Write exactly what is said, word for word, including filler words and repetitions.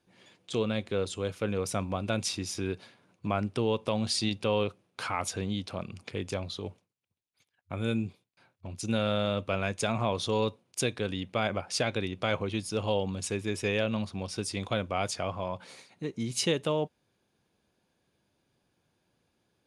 做那个所谓分流上班，但其实蛮多东西都卡成一团，可以这样说。反正总之呢，本来讲好说这个礼拜吧，下个礼拜回去之后，我们谁谁谁要弄什么事情，快点把它瞧好，一切都